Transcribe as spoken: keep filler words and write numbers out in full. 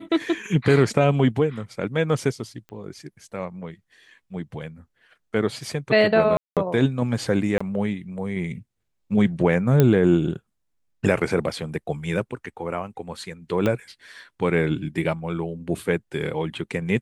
Pero estaban muy buenos, al menos eso sí puedo decir, estaba muy, muy bueno. Pero sí siento que, bueno, Pero, el hotel no me salía muy, muy, muy bueno el, el- la reservación de comida porque cobraban como cien dólares por el, digámoslo, un buffet de all you can eat.